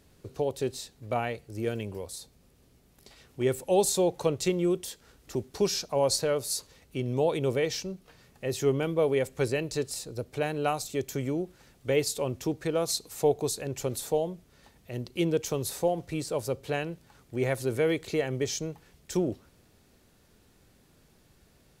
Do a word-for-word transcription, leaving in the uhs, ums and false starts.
supported by the earning growth. We have also continued to push ourselves in more innovation. As you remember, we have presented the plan last year to you based on two pillars, focus and transform. And in the transform piece of the plan, we have the very clear ambition to